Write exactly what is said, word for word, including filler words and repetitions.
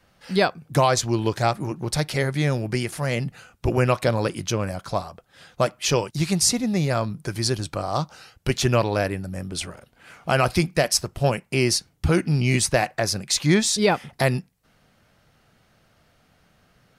Yep. Guys will look after, we'll, we'll take care of you and we'll be your friend, but we're not going to let you join our club. Like, sure, you can sit in the um the visitors bar, but you're not allowed in the members room. And I think that's the point, is Putin used that as an excuse. Yep. And